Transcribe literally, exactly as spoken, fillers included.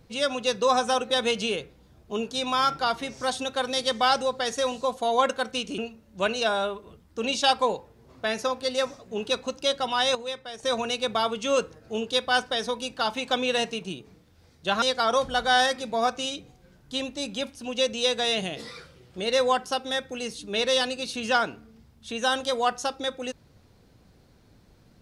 मुझे दो हज़ार रुपया भेजिए। उनकी माँ काफ़ी प्रश्न करने के बाद वो पैसे उनको फॉरवर्ड करती थी। वनी तुनिशा को पैसों के लिए उनके खुद के कमाए हुए पैसे होने के बावजूद उनके पास पैसों की काफ़ी कमी रहती थी। जहां एक आरोप लगा है कि बहुत ही कीमती गिफ्ट्स मुझे दिए गए हैं। मेरे व्हाट्सएप में पुलिस मेरे यानी कि शीजान शीजान के व्हाट्सएप में पुलिस